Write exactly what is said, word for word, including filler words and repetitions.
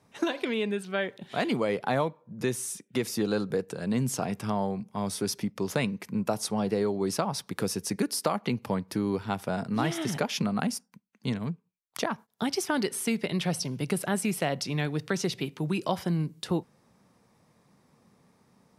Look at me in this boat. Anyway, I hope this gives you a little bit an insight how, how Swiss people think. And that's why they always ask, because it's a good starting point to have a nice yeah. discussion, a nice, you know, chat. I just found it super interesting because, as you said, you know, with British people, we often talk